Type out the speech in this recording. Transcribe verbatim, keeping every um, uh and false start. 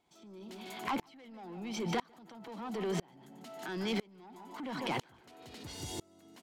Actuellement au musée d'art contemporain de Lausanne. Un événement couleur quatre.